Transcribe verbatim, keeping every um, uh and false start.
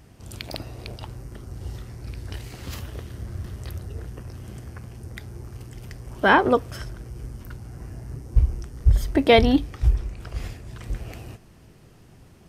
That looks spaghetti.